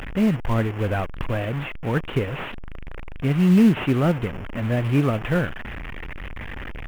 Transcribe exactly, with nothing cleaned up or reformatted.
They had parted without pledge or kiss, yet he knew she loved him and that he loved her.